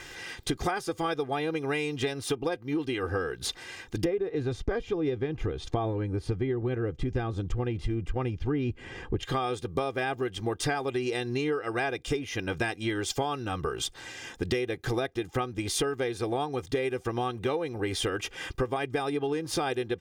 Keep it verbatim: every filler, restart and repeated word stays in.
to classify the Wyoming Range and Sublette mule deer herds. The data is especially of interest following the severe winter of two thousand twenty-two twenty-three, which caused above-average mortality and near eradication of that year's fawn numbers. The data collected from these surveys, along with data from ongoing research, provide valuable insight into